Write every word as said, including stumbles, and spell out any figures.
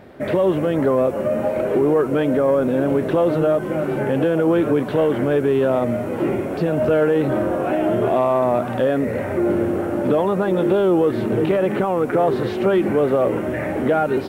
Close bingo up. We work bingo, and, and then we'd close it up. And during the week, we'd close maybe um, ten thirty. Uh, and the only thing to do was catty corner across the street was a guy that